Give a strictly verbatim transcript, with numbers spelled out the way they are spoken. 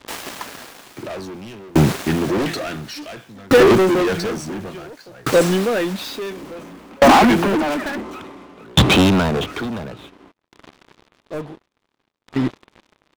Blasonierung. In Rot ein streitender goldbewehrter silberner Kreis. Kann niemand einschämen. T minus two minutes. Oh, gut.